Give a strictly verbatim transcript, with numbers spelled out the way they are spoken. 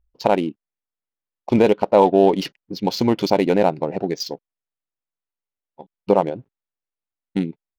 차라리 군대를 갔다 오고 이십 뭐 스물두 살에 연애라는 걸 해 보겠어. 어 너라면? 음.